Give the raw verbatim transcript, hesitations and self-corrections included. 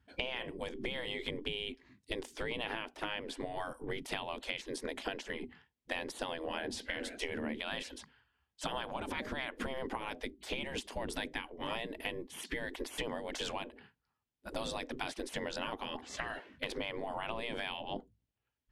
And with beer, you can be in three and a half times more retail locations in the country than selling wine and spirits due to regulations. So I'm like, what if I create a premium product that caters towards like that wine and spirit consumer, which is what those are like the best consumers in alcohol. Sure. It's made more readily available.